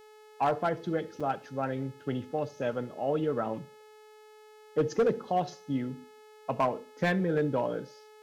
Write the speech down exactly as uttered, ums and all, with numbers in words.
R five two X latch running twenty-four seven all year round, it's going to cost you about ten million dollars